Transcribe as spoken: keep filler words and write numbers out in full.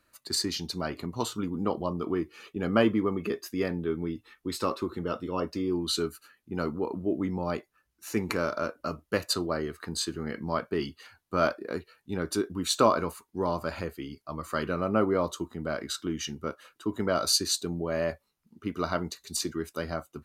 decision to make, and possibly not one that we, you know, maybe when we get to the end and we we start talking about the ideals of, you know, what what we might think a, a better way of considering it might be. But, uh, you know, to, we've started off rather heavy, I'm afraid. And I know we are talking about exclusion, but talking about a system where people are having to consider if they have the